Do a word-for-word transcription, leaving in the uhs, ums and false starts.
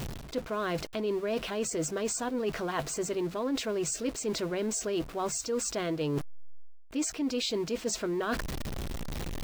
deprived, and in rare cases may suddenly collapse as it involuntarily slips into R E M sleep while still standing. This condition differs from N U C